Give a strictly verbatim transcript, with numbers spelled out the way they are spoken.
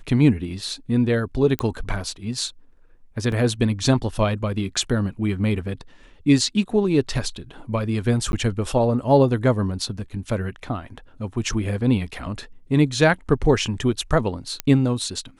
communities in their political capacities, as it has been exemplified by the experiment we have made of it, is equally attested by the events which have befallen all other governments of the Confederate kind, of which we have any account, in exact proportion to its prevalence in those systems.